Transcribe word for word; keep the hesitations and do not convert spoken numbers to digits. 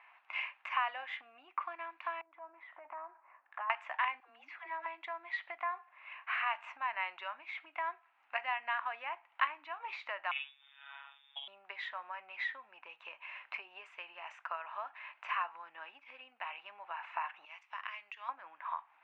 تلاش میکنم تا انجامش بدم، قطعاً میتونم انجامش بدم، حتما انجامش میدم و در نهایت انجامش دادم. این به شما نشون میده که توی یه سری از کارها توانایی دارین برای موفقیت و انجام اونها.